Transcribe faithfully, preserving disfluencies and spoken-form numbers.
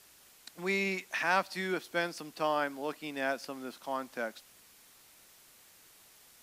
we have to spend some time looking at some of this context.